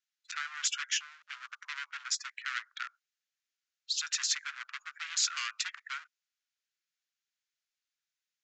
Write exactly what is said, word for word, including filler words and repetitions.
time restriction, and with a probabilistic character. Statistical hypotheses are typical